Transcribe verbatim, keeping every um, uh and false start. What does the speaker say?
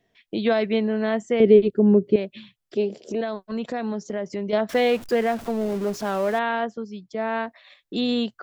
Y yo ahí viendo una serie y como que, que la única demostración de afecto era como los abrazos y ya. Y